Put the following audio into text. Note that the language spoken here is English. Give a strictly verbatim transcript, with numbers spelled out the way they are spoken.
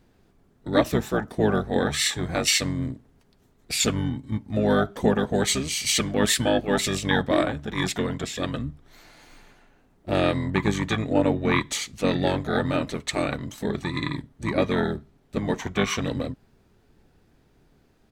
Rutherford Quarter Horse, who has some some more quarter horses, some more small horses nearby that he is going to summon. Um, because you didn't want to wait the longer amount of time for the the other, the more traditional members.